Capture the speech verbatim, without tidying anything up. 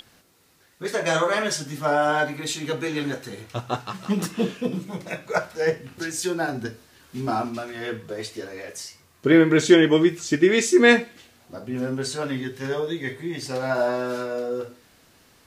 Questa, caro Remes, ti fa ricrescere i capelli anche a te. Guarda, è impressionante. Mamma mia, che bestia, ragazzi. Prime impressioni positivissime? La prima impressione che te devo dire che qui sarà